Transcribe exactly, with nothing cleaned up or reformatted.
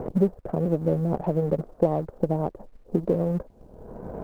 this time of them not having been flogged for that. He's doomed.